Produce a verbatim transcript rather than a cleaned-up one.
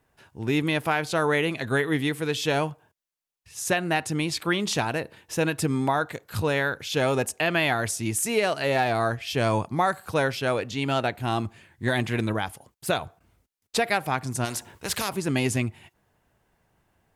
Leave me a five-star rating, a great review for the show. Send that to me, screenshot it, send it to Marc Clair Show. That's M A R C C L A I R Show, Marc Clair Show at gmail dot com. You're entered in the raffle. So check out Fox and Sons. This coffee's amazing.